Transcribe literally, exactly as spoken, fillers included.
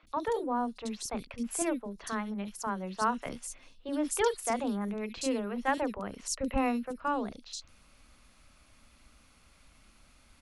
Although Walter spent considerable time in his father's office, he was still studying under a tutor with other boys, preparing for college.